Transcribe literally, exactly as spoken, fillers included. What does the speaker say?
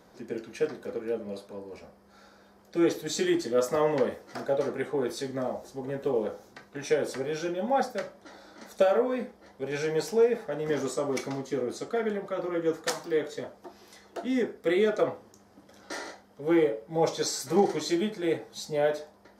и переключатель, который рядом расположен. То есть усилитель основной, на который приходит сигнал с магнитолы, включается в режиме мастер. Второй в режиме слейв. Они между собой коммутируются кабелем, который идет в комплекте. И при этом вы можете с двух усилителей снять